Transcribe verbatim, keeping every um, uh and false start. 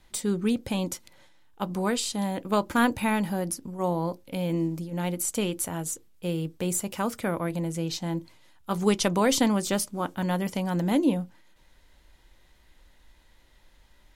to repaint abortion, well, Planned Parenthood's role in the United States as a basic healthcare organization, of which abortion was just one, another thing on the menu.